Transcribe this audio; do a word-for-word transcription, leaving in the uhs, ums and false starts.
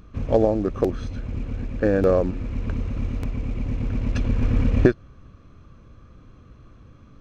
along the coast. And um, his